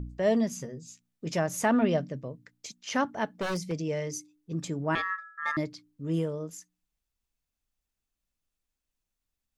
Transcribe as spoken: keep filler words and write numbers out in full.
bonuses, which are a summary of the book, to chop up those videos into one-minute reels.